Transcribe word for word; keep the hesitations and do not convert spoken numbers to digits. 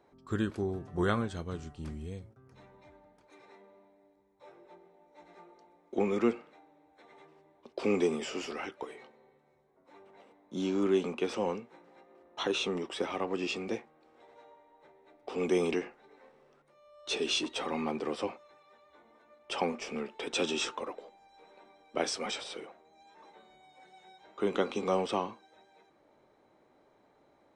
그리고 모양을 잡아주기 위해 오늘은 궁뎅이 수술을 할 거예요. 이 의뢰인께서는 팔십육 세 할아버지신데 궁뎅이를 제시처럼 만들어서 청춘을 되찾으실 거라고 말씀하셨어요. 그러니까 김간호사,